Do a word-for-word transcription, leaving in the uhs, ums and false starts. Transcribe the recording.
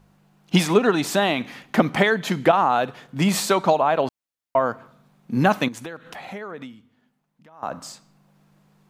He's literally saying, compared to God, these so-called idols are nothings. They're parody gods.